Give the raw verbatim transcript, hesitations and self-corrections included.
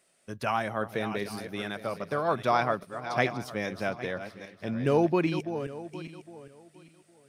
the diehard fan bases of the N F L, but there are diehard Titans fans out there, and nobody